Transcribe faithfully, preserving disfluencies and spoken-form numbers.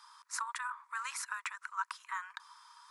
Soldier, release Odra the Lucky End.